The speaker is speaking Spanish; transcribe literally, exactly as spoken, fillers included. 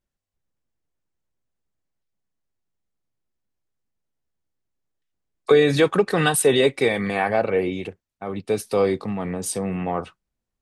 Pues yo creo que una serie que me haga reír. Ahorita estoy como en ese humor.